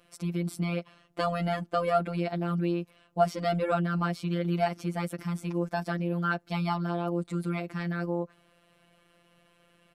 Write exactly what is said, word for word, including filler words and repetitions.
Stevens နဲ့တာဝန်ခံသုံးယောက်တို့ရဲ့အလောင်းတွေဝါရှင်တန်မြို့တော်နာမှာရှိတဲ့လေတပ်အခြေစိုက်စခန်းစီကိုတာချာနေတော့ကပြန်ရောက်လာတာကိုကြိုးဆိုတဲ့အခမ်းအနားကို